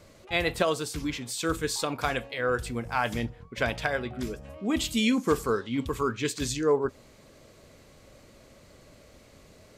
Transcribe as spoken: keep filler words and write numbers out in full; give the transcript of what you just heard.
And it tells us that we should surface some kind of error to an admin, which I entirely agree with. Which do you prefer? Do you prefer just a zero return?